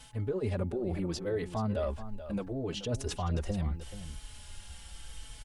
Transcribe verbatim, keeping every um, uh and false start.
And Billy had a bull he was very fond of, and the bull was just as fond of him.